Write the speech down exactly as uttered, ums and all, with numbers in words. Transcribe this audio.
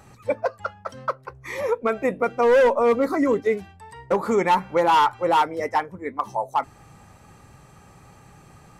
มันติดประตูเออไม่ค่อยอยู่จริงแล้วคือนะเวลาเวลามีอาจารย์คนอื่นมาขอความ